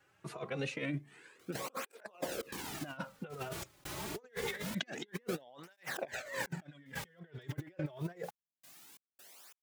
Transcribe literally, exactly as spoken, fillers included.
fucking the shoe. Nah, no that. Well, you're, you're, you're, getting, you're getting on now. I know you're younger than me, but you're getting on now.